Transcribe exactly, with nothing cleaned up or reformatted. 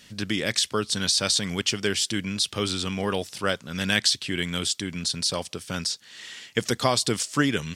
to be experts in assessing which of their students poses a mortal threat and then executing those students in self-defense. If the cost of freedom